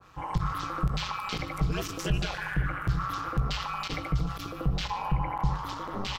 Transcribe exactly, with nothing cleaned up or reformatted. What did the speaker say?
Listen up.